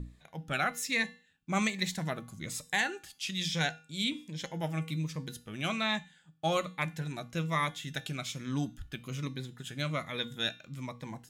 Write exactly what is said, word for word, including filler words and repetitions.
operację, mamy ileś tam warunków. Jest AND, czyli że i, że oba warunki muszą być spełnione, or, alternatywa, czyli takie nasze lub, tylko że lub jest wykluczeniowe, ale w, w matematyce